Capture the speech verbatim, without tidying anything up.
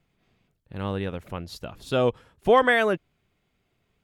and all the other fun stuff. So for Maryland,